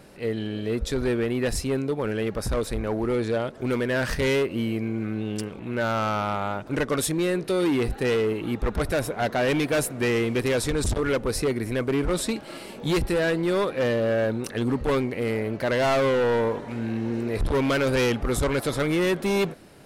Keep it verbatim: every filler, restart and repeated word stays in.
El hecho de venir haciendo, bueno, el año pasado se inauguró ya un homenaje y una, un reconocimiento y, este, y propuestas académicas de investigaciones sobre la poesía de Cristina Peri Rossi, y este año eh, el grupo en, encargado mm, estuvo en manos del profesor Néstor Sanguinetti.